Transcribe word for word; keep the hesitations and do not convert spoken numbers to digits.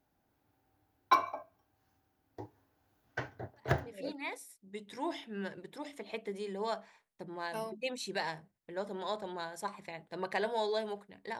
ان في ناس بتروح م- بتروح في الحته دي اللي هو طب ما اه. بتمشي بقى اللي هو طب ما اه طب ما صح فعلا طب ما كلامه والله مقنع لا